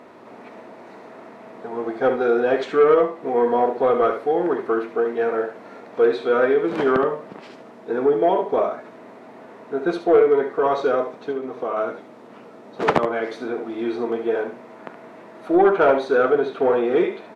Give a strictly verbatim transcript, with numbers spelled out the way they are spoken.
And when we come to the next row, when we're multiplying by four, we first bring down our place value of a zero, and then we multiply. And at this point, I'm going to cross out the two and the five, so I don't accidentally use them again. four times seven is twenty-eight.